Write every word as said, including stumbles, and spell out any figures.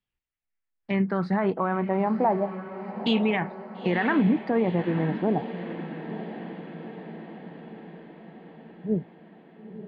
Entonces ahí obviamente habían playas. Y mira, era la misma historia que aquí en Venezuela. Sí.